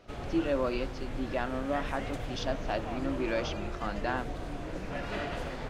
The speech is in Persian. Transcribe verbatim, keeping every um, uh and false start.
وقتی روایت دیگران را حتی پیش از تدوین و ویرایش می‌خواندم